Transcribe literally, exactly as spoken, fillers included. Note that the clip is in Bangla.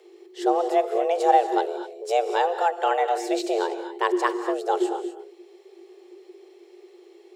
সমুদ্রে ঘূর্ণিঝড়ের ফলে যে ভয়ঙ্কর টর্নেডো সৃষ্টি হয় তার চাক্ষুষ দর্শন।